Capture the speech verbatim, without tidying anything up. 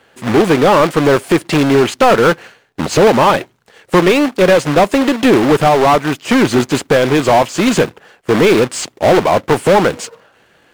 moving on from their fifteen-year starter, and so am I. For me, it has nothing to do with how Rodgers chooses to spend his offseason. For me, it's all about performance.